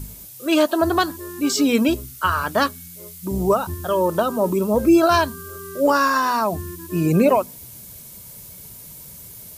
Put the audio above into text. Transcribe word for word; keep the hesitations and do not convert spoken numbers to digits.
Lihat teman-teman, di sini ada dua roda mobil-mobilan. Wow, ini roda